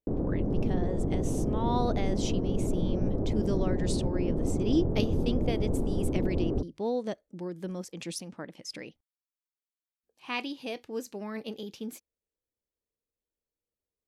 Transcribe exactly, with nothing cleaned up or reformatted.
important because as small as she may seem to the larger story of the city, I think that it's these everyday people that were the most interesting part of history. Hattie Hipp was born in eighteen